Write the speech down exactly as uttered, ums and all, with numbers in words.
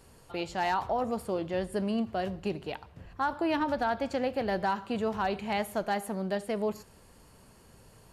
पेश आया और वो सोल्जर जमीन पर गिर गया। आपको यहाँ बताते चले कि लद्दाख की जो हाइट है सतह समुंदर से वो